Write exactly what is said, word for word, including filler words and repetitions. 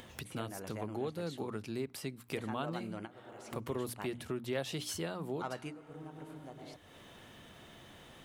пятнадцатого года, город Лейпциг в Германии, по просьбе трудящихся, вот,